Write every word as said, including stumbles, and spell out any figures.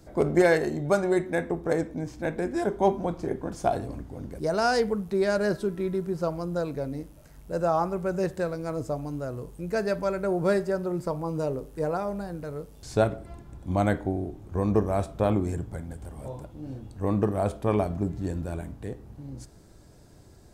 కొద్దిగా ఇబ్బంది పెట్టినట్టు ప్రయత్నించినట్టయితే కోపం వచ్చేటువంటి సహజం అనుకోండి. ఎలా ఇప్పుడు టీఆర్ఎస్ టీడీపీ సంబంధాలు కానీ లేదా ఆంధ్రప్రదేశ్ తెలంగాణ సంబంధాలు ఇంకా చెప్పాలంటే ఉభయ చంద్రుల సంబంధాలు ఎలా ఉన్నాయంటారు సార్? మనకు రెండు రాష్ట్రాలు ఏర్పడిన తర్వాత రెండు రాష్ట్రాలు అభివృద్ధి చెందాలంటే